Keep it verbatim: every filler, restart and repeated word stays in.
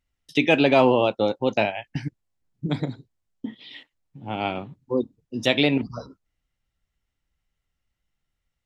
Sticker लगा हुआ तो होता है। हाँ वो जैकलिन।